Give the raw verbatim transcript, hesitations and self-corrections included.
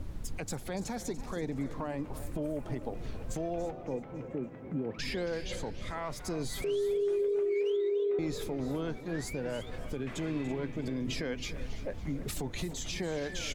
It's a fantastic prayer to be praying for people, for, for, for your church, for pastors, for, for workers that are that are doing the work within the church, for kids' church.